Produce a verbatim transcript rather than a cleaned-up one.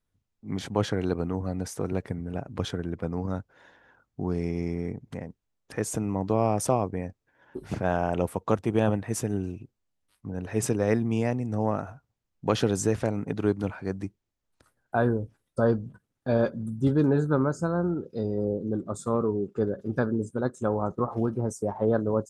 مش بشر اللي بنوها، الناس تقول لك ان لا بشر اللي بنوها، ويعني تحس ان الموضوع صعب يعني. فلو فكرت بيها من حيث ال... من الحيث العلمي، يعني ان هو بشر ازاي فعلا قدروا يبنوا الحاجات دي. ايوه. طيب، آه، دي بالنسبة مثلا آه، للآثار وكده. انت بالنسبة لك لو هتروح وجهة سياحية اللي هو